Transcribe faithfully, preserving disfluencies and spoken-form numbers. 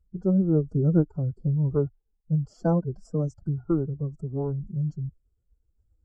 The driver of the other car came over and shouted so as to be heard above the roaring engine.